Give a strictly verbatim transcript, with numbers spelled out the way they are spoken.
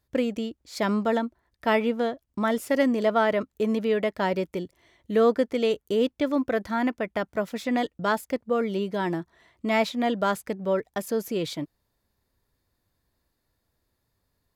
ജനപ്രീതി, ശമ്പളം, കഴിവ്, മത്സരനിലവാരം എന്നിവയുടെ കാര്യത്തിൽ ലോകത്തിലെ ഏറ്റവും പ്രധാനപ്പെട്ട professional basketball ലീഗാണ് national basketball association.